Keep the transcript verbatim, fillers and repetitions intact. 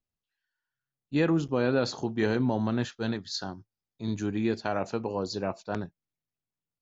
یه روز باید از خوبی‌های مامانش بنویسم. اینجوری یه طرفه به قاضی رفتنه.